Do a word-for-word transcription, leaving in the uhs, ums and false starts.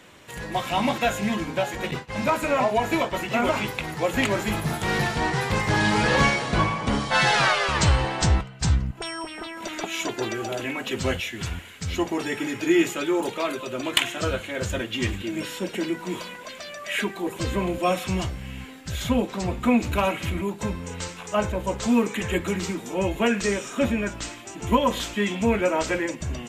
مخامخ داسې نه ولګو داسې تلې همداسې او ورځئ ورپسې کې ورځئ ورځئ ورځئ شکر دی ظالمه چې بچ شوې شکر دی که درې څلورو کالو ته د مکې سره د خیره سره جیل کې وي څه چلو کړو شکر خو زه مو باسمه څو کومه کوم کار شروع کړو هلته په کور کې جګړې دي غوغل دی ښځې نه دوست دی موله راغلی یم